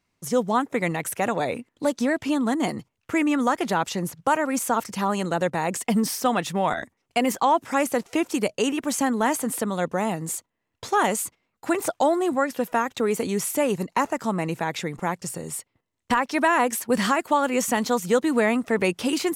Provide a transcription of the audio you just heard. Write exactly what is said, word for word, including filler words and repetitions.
you'll want for your next getaway, like European linen, premium luggage options, buttery soft Italian leather bags, and so much more. And is all priced at fifty to eighty percent less than similar brands. Plus, Quince only works with factories that use safe and ethical manufacturing practices. Pack your bags with high-quality essentials you'll be wearing for vacations